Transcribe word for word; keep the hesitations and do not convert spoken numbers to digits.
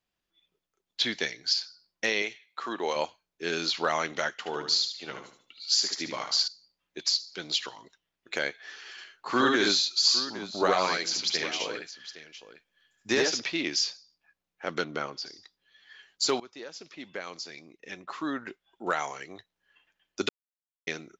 two things. A, crude oil is rallying back towards, you know, sixty bucks. It's been strong. Okay. Crude, crude is crude is rallying substantially. substantially. The S and Ps have been bouncing. So with the S and P bouncing and crude rallying, the and